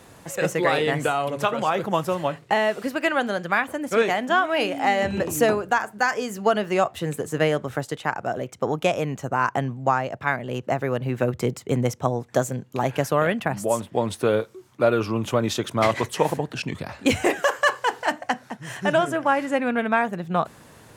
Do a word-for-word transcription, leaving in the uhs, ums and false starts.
It's a greatness. Down tell them why. Come on, tell them why. Uh, because we're going to run the London Marathon this right. weekend, aren't we? Um, so that that is one of the options that's available for us to chat about later. But we'll get into that and why apparently everyone who voted in this poll doesn't like us or our interests. Wants, wants to let us run twenty-six miles, but talk about the snooker. And also, why does anyone run a marathon if not